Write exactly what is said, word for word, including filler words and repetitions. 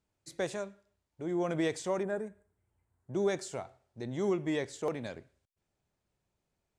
special? Do you want to be extraordinary? Do extra, then you will be extraordinary.